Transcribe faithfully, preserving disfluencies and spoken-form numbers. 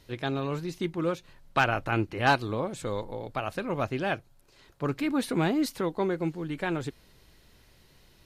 acercan a los discípulos para tantearlos o, o para hacerlos vacilar. ¿Por qué vuestro maestro come con publicanos?